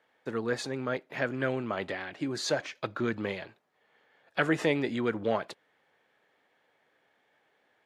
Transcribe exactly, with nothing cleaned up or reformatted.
that are listening might have known my dad. He was such a good man. Everything that you would want.